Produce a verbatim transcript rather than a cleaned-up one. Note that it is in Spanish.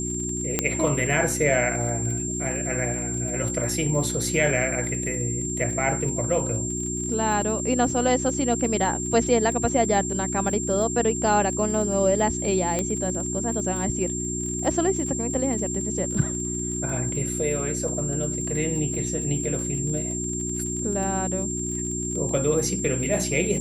eh, es condenarse a, a, a la, al ostracismo social, a, a que te, te aparten por loco. Claro, y no solo eso, sino que mira, pues sí es la capacidad de llevarte una cámara y todo, pero y que ahora con lo nuevo de las A Is y todas esas cosas, entonces van a decir, eso lo hiciste con inteligencia artificial. Ah, qué feo eso cuando no te creen ni que, se, ni que lo filmes. Claro. O cuando vos decís, pero mirá, si ahí